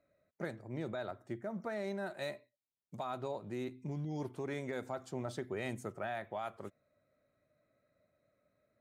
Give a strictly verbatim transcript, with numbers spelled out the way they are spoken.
prendo il mio bel Active Campaign e vado di nurturing, faccio una sequenza tre, quattro